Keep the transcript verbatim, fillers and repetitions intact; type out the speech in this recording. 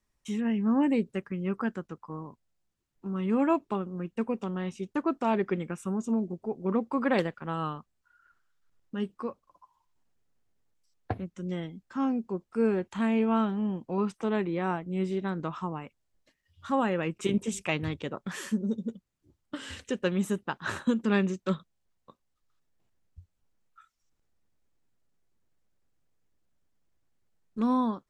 実は今まで行った国良かったとこ、まあ、ヨーロッパも行ったことないし、行ったことある国がそもそもごこ、ご、ろっこぐらいだから、まあ、いっこ、えっとね、韓国、台湾、オーストラリア、ニュージーランド、ハワイ。ハワイはいちにちしかいないけど。ちょっとミスった。トランジット。の